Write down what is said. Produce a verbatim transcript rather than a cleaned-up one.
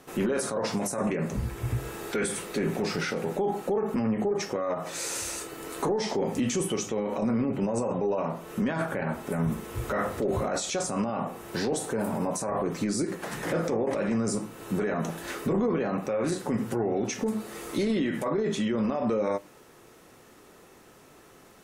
является хорошим адсорбентом. То есть ты кушаешь эту корочку, ну не корочку, а крошку, и чувствуешь, что она минуту назад была мягкая, прям как пуха, а сейчас она жесткая, она царапает язык. Это вот один из вариантов. Другой вариант – взять какую-нибудь проволочку и погреть ее над